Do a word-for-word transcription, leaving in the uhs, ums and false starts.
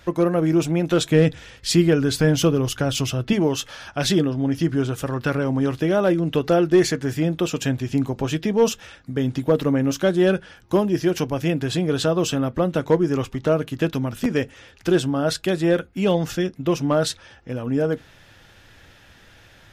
por coronavirus, mientras que sigue el descenso de los casos activos. Así, en los municipios de Ferrolterra y Ortegal hay un total de setecientos ochenta y cinco positivos, veinticuatro menos que ayer, con dieciocho pacientes ingresados en la planta COVID del Hospital Arquitecto Marcide, tres más que ayer y once, dos más en la unidad de